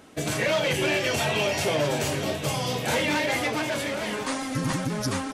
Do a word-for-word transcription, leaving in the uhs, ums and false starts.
Quiero mi premio, Carlocho. Ay, ay, ¿qué pasa?